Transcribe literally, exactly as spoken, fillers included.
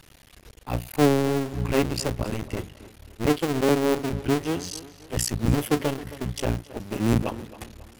are poor, greatly separated, making railroad bridges a significant feature of the neighborhood.